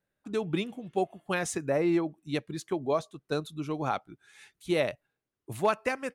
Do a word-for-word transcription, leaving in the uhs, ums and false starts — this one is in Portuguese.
eu brinco um pouco com essa ideia e, eu, e é por isso que eu gosto tanto do jogo rápido, que é, vou até a metade